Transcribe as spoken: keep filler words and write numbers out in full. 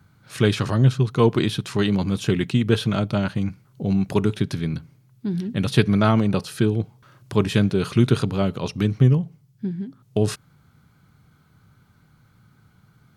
vleesvervangers wilt kopen, is het voor iemand met celiakie best een uitdaging om producten te vinden. Mm-hmm. En dat zit met name in dat veel producenten gluten gebruiken als bindmiddel. Mm-hmm. Of